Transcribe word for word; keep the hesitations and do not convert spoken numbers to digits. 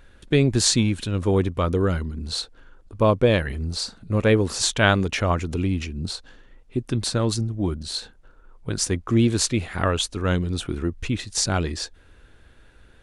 being perceived and avoided by the Romans, the barbarians, not able to stand the charge of the legions, hid themselves in the woods, whence they grievously harassed the Romans with repeated sallies.